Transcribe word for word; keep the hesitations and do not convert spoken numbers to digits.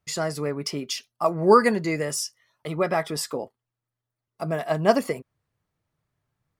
revolutionize the way we teach. Uh, we're going to do this. He went back to his school. I'm gonna, another thing.